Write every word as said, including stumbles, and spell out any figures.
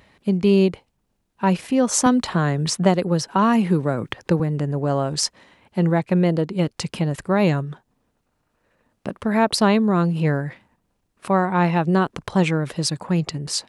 Indeed, I feel sometimes that it was I who wrote The Wind in the Willows and recommended it to Kenneth Grahame. But perhaps I am wrong here, for I have not the pleasure of his acquaintance.